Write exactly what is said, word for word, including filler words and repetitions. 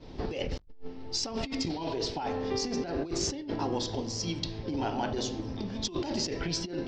birth. Psalm fifty-one verse five says that with sin I was conceived in my mother's womb. So that is a Christian